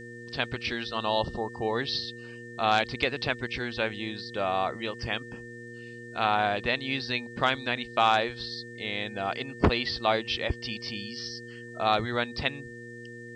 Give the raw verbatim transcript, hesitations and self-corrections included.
temperatures on all four cores. Uh, to get the temperatures, I've used uh, RealTemp. Uh, then using Prime ninety-fives and uh, in-place large F T Ts, uh, we run ten